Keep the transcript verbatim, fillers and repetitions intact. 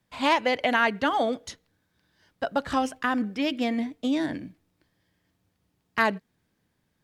have it and I don't, but because I'm digging in. I